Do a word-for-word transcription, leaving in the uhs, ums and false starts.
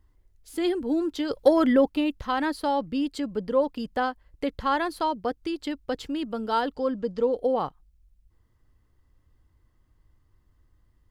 सिंहभूम च होर लोकें ठारां सौ बीह् च बिद्रोह कीता ते ठारां सौ बत्ती च पच्छमी बंगाल कोल बिद्रोह होआ।